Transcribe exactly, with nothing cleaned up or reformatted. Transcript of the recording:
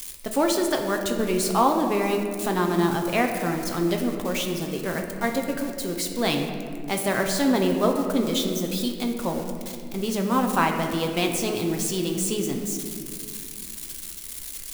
The forces that work to produce all the varying phenomena of air currents on different portions of the Earth are difficult to explain, as there are so many local conditions of heat and cold, and these are modified by the advancing and receding seasons.